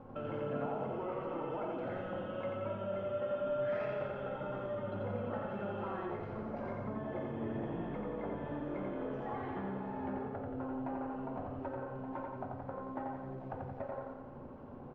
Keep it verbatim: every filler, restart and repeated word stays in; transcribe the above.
And all the world will wonder. Any luck you don't mind.